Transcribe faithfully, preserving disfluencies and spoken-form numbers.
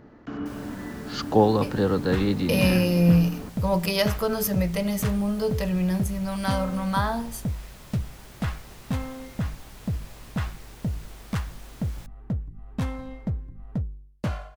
Школа природоведения. Eh, como que ellas cuando se meten en ese mundo terminan siendo un adorno más.